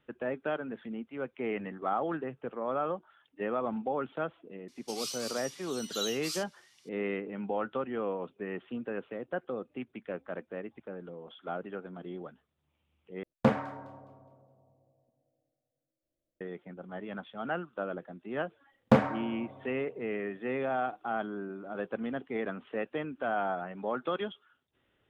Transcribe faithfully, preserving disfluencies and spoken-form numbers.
detectar en definitiva que en el baúl de este rodado llevaban bolsas, eh, tipo bolsa de residuos, dentro de ella eh, envoltorios de cinta de acetato, típica característica de los ladrillos de marihuana. Eh, eh, Gendarmería Nacional, dada la cantidad, y se eh, llega al, a determinar que eran setenta envoltorios